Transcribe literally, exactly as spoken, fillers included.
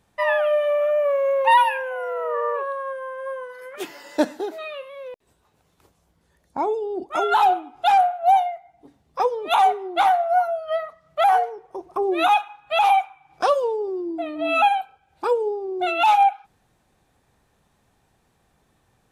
Au, au. Au, au. Au, au.